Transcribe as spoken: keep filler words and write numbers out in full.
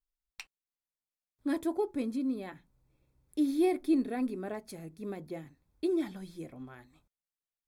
Ng'ato kopenji niya, iyier kind rangi marachar gi majan, inyalo yiero mane?